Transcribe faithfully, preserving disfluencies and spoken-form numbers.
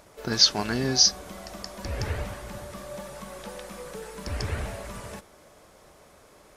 This one is.